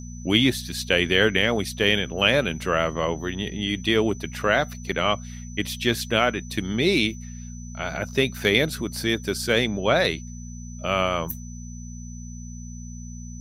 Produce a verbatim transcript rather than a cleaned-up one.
we used to stay there. Now we stay in Atlanta and drive over, and you, you deal with the traffic and all. It's just not, to me, I think fans would see it the same way. Um,